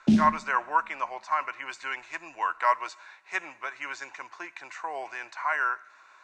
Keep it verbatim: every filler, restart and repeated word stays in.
God was there working the whole time, but he was doing hidden work. God was hidden, but he was in complete control the entire